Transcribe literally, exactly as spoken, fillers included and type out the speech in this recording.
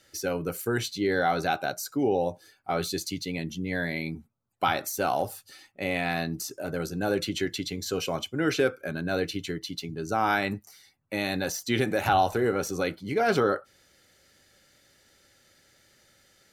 So the first year I was at that school, I was just teaching engineering by itself. And uh, there was another teacher teaching social entrepreneurship and another teacher teaching design. And a student that had all three of us was like, you guys are